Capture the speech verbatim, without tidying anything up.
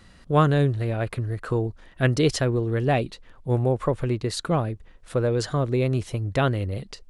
One only I can recall, and it I will relate, or more properly describe, for there was hardly anything done in it.